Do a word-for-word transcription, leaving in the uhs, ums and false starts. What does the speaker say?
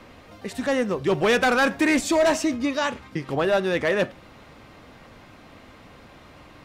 Estoy cayendo. Dios, voy a tardar tres horas en llegar. Y como haya daño de caída.